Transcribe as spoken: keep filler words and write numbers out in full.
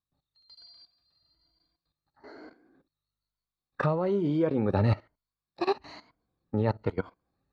かわいいイヤリングだね。え？似合ってるよ。